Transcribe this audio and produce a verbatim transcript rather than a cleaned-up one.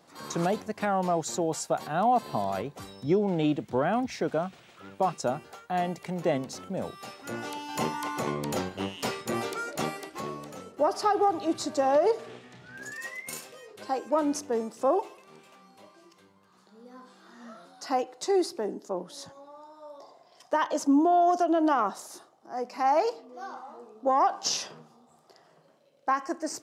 To make the caramel sauce for our pie, you'll need brown sugar, butter and condensed milk. What I want you to do, take one spoonful, take two spoonfuls. That is more than enough, okay? Watch. Back of the spoon.